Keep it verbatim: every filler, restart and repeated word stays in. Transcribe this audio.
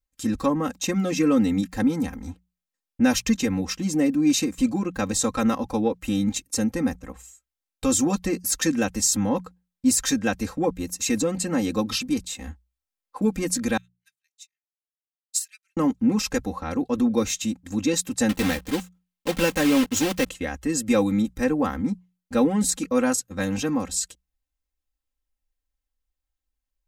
kilkoma ciemnozielonymi kamieniami. Na szczycie muszli znajduje się figurka wysoka na około pięć centymetrów. To złoty skrzydlaty smok i skrzydlaty chłopiec siedzący na jego grzbiecie. Chłopiec gra na flecie. Srebrną nóżkę pucharu o długości dwudziestu centymetrów oplatają złote kwiaty z białymi perłami, gałązki oraz węże morskie.